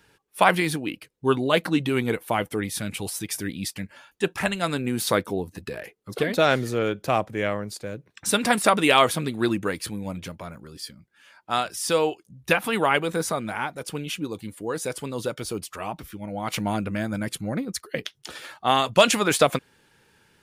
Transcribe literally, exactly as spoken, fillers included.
five days a week. We're likely doing it at five thirty Central, six thirty Eastern, depending on the news cycle of the day. Okay. Sometimes uh, top of the hour instead. Sometimes top of the hour if something really breaks and we want to jump on it really soon. Uh, so definitely ride with us on that. That's when you should be looking for us. That's when those episodes drop. If you want to watch them on demand the next morning, it's great. A uh, bunch of other stuff.